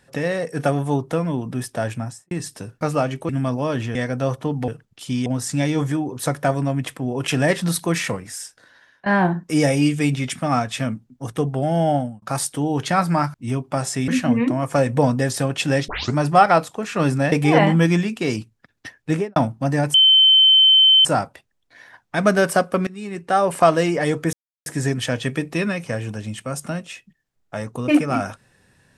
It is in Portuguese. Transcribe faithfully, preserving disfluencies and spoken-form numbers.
Até eu tava voltando do estágio na sexta, por causa lá de co- numa loja que era da Ortobon, que bom, assim, aí eu vi, o- só que tava o nome tipo Outlet dos Colchões. Ah, E aí vendia, tipo, lá, tinha Ortobon, Castor, tinha as marcas. E eu passei no chão. Então uhum. eu falei, bom, deve ser um outlet mais barato os colchões, né? Peguei o É. número e liguei. Liguei não, mandei um WhatsApp. Aí mandei um WhatsApp pra menina e tal, falei, aí eu pesquisei no chat G P T, né, que ajuda a gente bastante. Aí eu coloquei lá.